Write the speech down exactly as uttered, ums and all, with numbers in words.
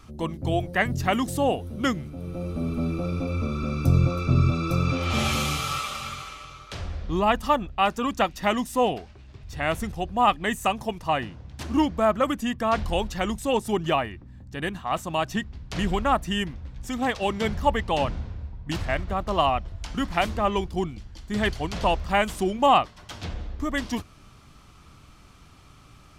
กลโกงแก๊งแชร์ลูกโซ่หนึ่งหลายท่านอาจจะรู้จักแชร์ลูกโซ่แชร์ซึ่งพบมากในสังคมไทยรูปแบบและวิธีการของแชร์ลูกโซ่ส่วนใหญ่จะเน้นหาสมาชิกมีหัวหน้าทีมซึ่งให้โอนเงินเข้าไปก่อนมีแผนการตลาดหรือแผนการลงทุนที่ให้ผลตอบแทนสูงมากเพื่อเป็นจุด